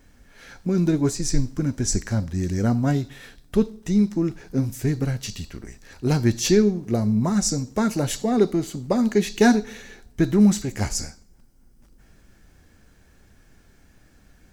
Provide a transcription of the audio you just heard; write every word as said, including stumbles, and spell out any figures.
Mă îndrăgostisem până peste cap de el, era mai tot timpul în febra cititului. La veceu, la masă, în pat, la școală, pe sub bancă și chiar pe drumul spre casă.